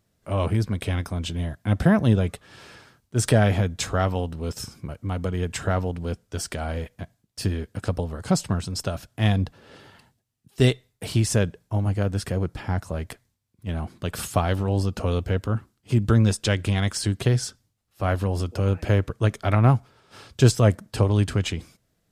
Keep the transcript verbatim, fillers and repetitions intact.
Oh, he was a mechanical engineer. And apparently, like, this guy had traveled with, my, my buddy had traveled with this guy to a couple of our customers and stuff. And they, he said, oh my God, this guy would pack like, you know, like five rolls of toilet paper. He'd bring this gigantic suitcase, five rolls of toilet paper. Like, I don't know, just like totally twitchy.